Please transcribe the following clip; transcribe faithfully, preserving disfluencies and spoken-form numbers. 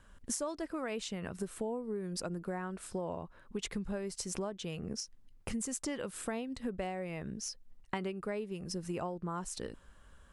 The sole decoration of the four rooms on the ground floor, which composed his lodgings, consisted of framed herbariums and engravings of the old masters.